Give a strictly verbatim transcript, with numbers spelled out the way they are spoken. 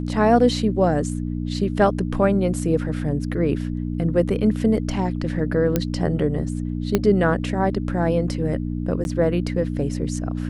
Child as she was, she felt the poignancy of her friend's grief, and with the infinite tact of her girlish tenderness, she did not try to pry into it, but was ready to efface herself.